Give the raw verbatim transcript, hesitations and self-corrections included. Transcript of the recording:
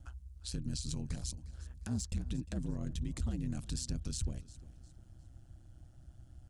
said Missus Oldcastle. "Ask Captain Everard to be kind enough to step this way."